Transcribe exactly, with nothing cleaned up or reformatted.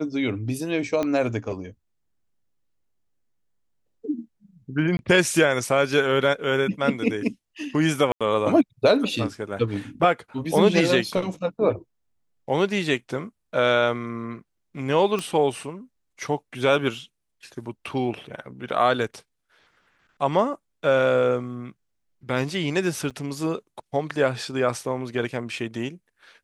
duyuyorum. Bizim ev şu an nerede kalıyor? Bilin test yani sadece öğren öğretmen de değil. Quiz de var Ama arada. güzel bir şey Rastgele. tabii. Bak Bu bizim onu jenerasyon diyecektim. farkı var. Onu diyecektim. Eee, ne olursa olsun çok güzel bir işte bu tool yani bir alet. Ama eee, bence yine de sırtımızı komple yaşlı yaslamamız gereken bir şey değil.